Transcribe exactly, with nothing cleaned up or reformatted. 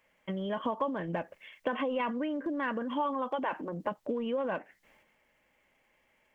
อันนี้แล้วเขาก็เหมือนแบบจะพยายามวิ่งขึ้นมาบนห้องแล้วก็แบบเหมือนตะกุยว่าแบบ